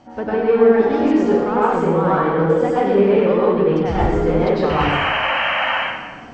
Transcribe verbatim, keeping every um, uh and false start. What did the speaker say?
but they were accused of crossing the line on the second day of opening test in Edgewise.